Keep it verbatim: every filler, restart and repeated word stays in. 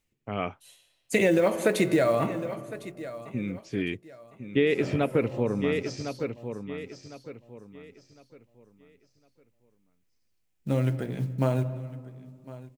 Ah, Sí, el de abajo está chiteado, ¿ah? mm, sí. ¿Qué es una performance? No le pegué. Mal.